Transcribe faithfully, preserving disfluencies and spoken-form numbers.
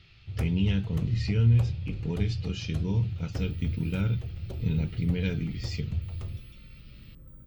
Tenía condiciones y por esto llegó a ser titular en la Primera División.